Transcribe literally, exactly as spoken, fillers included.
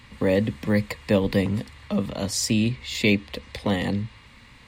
Red brick building of a C-shaped plan.